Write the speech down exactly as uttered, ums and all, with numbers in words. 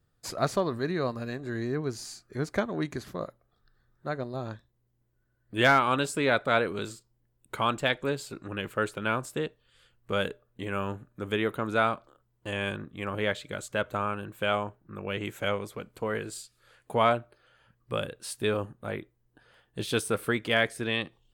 I saw the video on that injury. It was it was kind of weak as fuck. Not gonna lie. Yeah, honestly, I thought it was contactless when they first announced it, but you know, the video comes out and you know he actually got stepped on and fell, and the way he fell was what tore his quad. But still, like, it's just a freak accident.